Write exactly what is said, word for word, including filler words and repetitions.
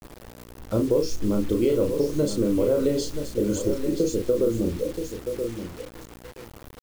Ambos mantuvieron pugnas memorables en los circuitos de todo el mundo.